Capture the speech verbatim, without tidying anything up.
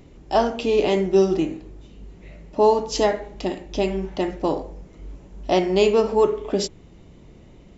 L K N Building, Po Chiak Keng Temple and Neighbourhood Christian Centre.